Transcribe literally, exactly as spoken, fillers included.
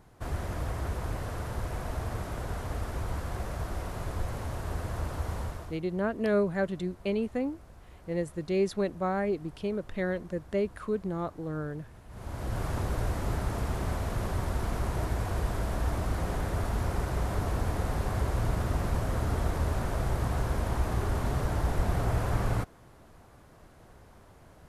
They did not know how to do anything, and as the days went by, it became apparent that they could not learn.